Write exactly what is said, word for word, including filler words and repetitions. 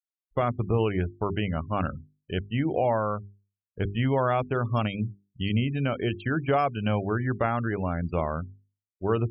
responsibility for being a hunter. If you are, if you are out there hunting, you need to know, it's your job to know where your boundary lines are, where the